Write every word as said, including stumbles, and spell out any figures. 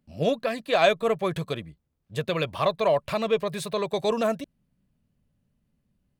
ମୁଁ କାହିଁକି ଆୟକର ପଇଠ କରିବି, ଯେତେବେଳେ ଭାରତର ଅଠାନବେ ପ୍ରତିଶତ ଲୋକ କରୁନାହାନ୍ତି?